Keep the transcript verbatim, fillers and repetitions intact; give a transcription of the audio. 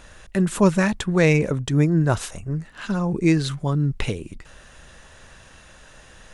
And for that way of doing nothing, how is one paid?